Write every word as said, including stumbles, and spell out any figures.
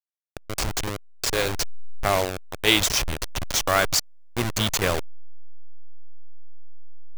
says how amazed she is. She describes in detail